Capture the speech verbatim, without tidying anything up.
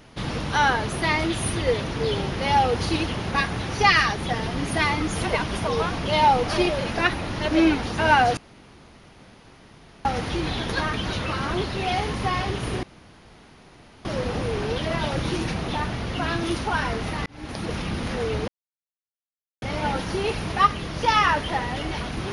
二三四五六七八，下沉三四五六七八，嗯，二六七八，旁边三四五六七八，方块三四五六七八，下沉两。